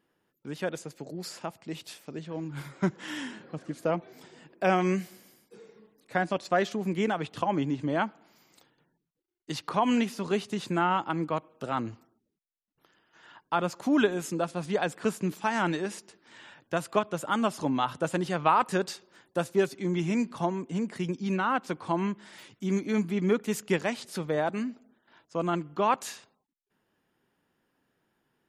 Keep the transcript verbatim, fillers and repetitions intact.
Sicherheit ist das Berufshaftpflichtversicherung. Was gibt's da? Ähm, kann jetzt noch zwei Stufen gehen, aber ich traue mich nicht mehr. Ich komme nicht so richtig nah an Gott dran. Aber das Coole ist, und das, was wir als Christen feiern, ist, dass Gott das andersrum macht, dass er nicht erwartet, dass wir es irgendwie hinkommen, hinkriegen, ihm nahe zu kommen, ihm irgendwie möglichst gerecht zu werden, sondern Gott